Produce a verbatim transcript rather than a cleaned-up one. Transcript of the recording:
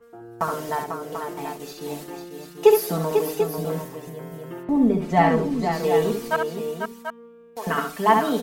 Panda, panda, che sono questi? Un zero sei, una clavicola.